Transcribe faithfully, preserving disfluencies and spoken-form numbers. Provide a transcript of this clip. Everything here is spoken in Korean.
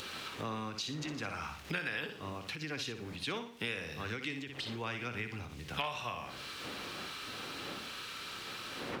어, 진진자라. 네네. 어, 태진아 씨의 곡이죠. 예. 어, 여기에 이제 비와이가 랩을 합니다. 아하.